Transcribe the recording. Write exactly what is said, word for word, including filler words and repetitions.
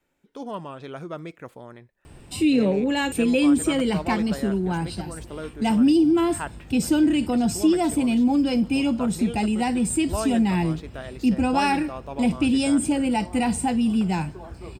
tuhoamaan sillä hyvän mikrofonin. O la excelencia de las carnes uruguayas, las mismas que son reconocidas en el mundo entero por su calidad excepcional, y probar la experiencia de la trazabilidad.